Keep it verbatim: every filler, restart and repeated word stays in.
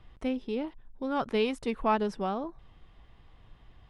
They're here. Will not these do quite as well?